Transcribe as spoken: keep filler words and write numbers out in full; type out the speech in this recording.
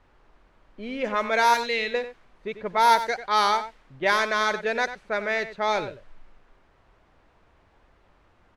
ई हमरा लेल सिखबाक आ ज्ञानार्जनक समय छल।